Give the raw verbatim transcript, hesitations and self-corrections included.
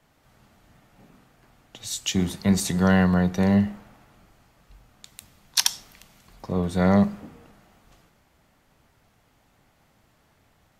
Just choose Instagram right there. Close out.